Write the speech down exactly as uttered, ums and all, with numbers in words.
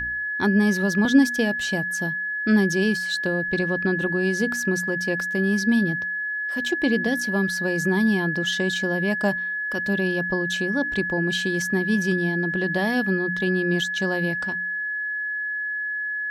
Одна из возможностей — общаться. Надеюсь, что перевод на другой язык смысла текста не изменит. Хочу передать вам свои знания о душе человека, которые я получила при помощи ясновидения, наблюдая внутренний мир человека.